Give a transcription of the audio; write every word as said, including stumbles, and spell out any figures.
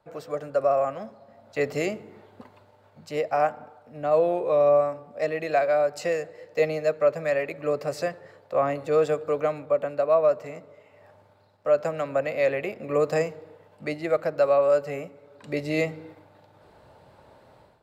Push button દબાવવાનું, જેથી જે આ નવું એલઈડી લાગા છે તેની અંદર પ્રથમ એલઈડી ગ્લો થશે. તો અહીં જો જો પ્રોગ્રામ બટન દબાવવાથી પ્રથમ નંબરની એલઈડી ગ્લો થઈ, બીજી વખત દબાવવાથી બીજી